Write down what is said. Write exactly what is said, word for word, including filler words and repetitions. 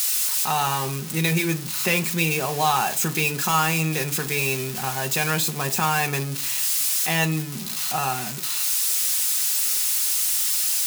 Um, you know, he would thank me a lot for being kind and for being uh, generous with my time and and uh,